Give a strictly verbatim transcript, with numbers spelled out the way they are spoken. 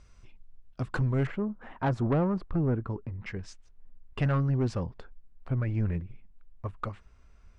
of commercial as well as political interests can only result from a unity of government.